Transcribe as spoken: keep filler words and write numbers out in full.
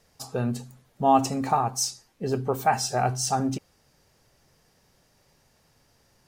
husband, Martin Katz, is a professor at San Diego